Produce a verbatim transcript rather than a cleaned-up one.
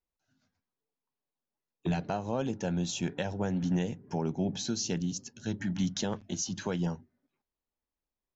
La parole est à Monsieur Erwann Binet, pour le groupe socialiste, républicain et citoyen.